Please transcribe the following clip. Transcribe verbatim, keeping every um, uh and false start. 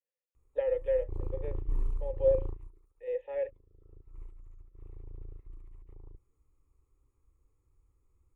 Claro, claro. Entonces, ¿cómo poder eh, saber?